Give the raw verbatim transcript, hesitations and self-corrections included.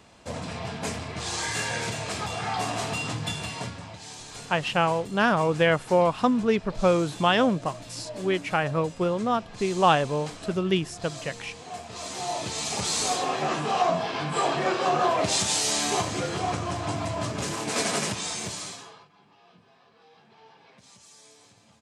I shall now, therefore, humbly propose my own thoughts, which I hope will not be liable to the least objection.